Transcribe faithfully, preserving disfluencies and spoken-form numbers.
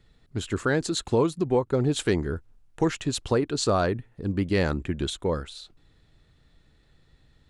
Mister Francis closed the book on his finger, pushed his plate aside, and began to discourse.